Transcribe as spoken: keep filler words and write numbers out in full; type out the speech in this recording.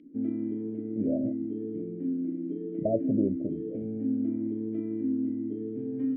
Yeah. That should be pretty good.